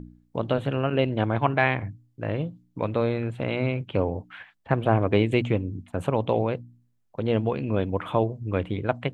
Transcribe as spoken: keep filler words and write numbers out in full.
Bọn tôi sẽ lên nhà máy Honda. Đấy, bọn tôi sẽ kiểu tham gia vào cái dây chuyền sản xuất ô tô ấy, có như là mỗi người một khâu, người thì lắp cách